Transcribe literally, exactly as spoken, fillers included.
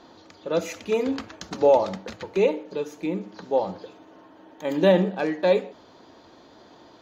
Ruskin bond. Okay, Ruskin bond. And then I'll type